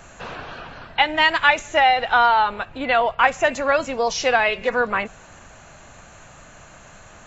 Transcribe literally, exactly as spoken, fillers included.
And then I said, um, you know, I said to Rosie, well, should I give her my